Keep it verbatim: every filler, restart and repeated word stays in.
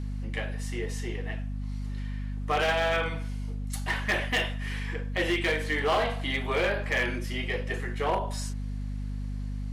and get a C S C in it. But um, as you go through life, you work and you get different jobs.